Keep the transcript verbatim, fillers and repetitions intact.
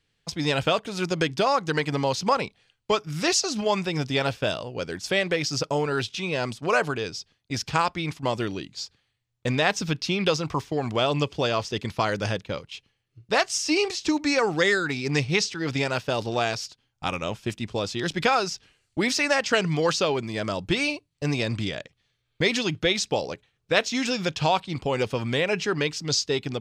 must be the N F L because they're the big dog. They're making the most money. But this is one thing that the N F L, whether it's fan bases, owners, G Ms, whatever it is, is copying from other leagues. And that's if a team doesn't perform well in the playoffs, they can fire the head coach. That seems to be a rarity in the history of the N F L the last, I don't know, fifty plus years, because we've seen that trend more so in the M L B and the N B A. Major League Baseball, like, that's usually the talking point of if a manager makes a mistake in the